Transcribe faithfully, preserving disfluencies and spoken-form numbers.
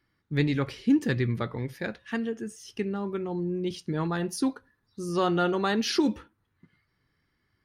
Wenn die Lok hinter dem Waggon fährt, handelt es sich genau genommen nicht mehr um einen Zug, sondern um einen Schub.